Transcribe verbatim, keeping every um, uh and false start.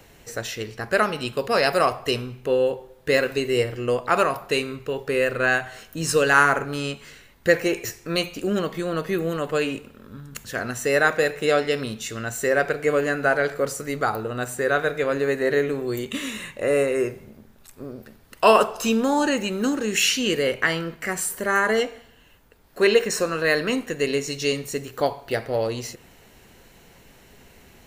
questa scelta, però mi dico, poi avrò tempo per vederlo, avrò tempo per isolarmi, perché metti uno più uno più uno, poi cioè una sera perché ho gli amici, una sera perché voglio andare al corso di ballo, una sera perché voglio vedere lui, eh, ho timore di non riuscire a incastrare quelle che sono realmente delle esigenze di coppia poi.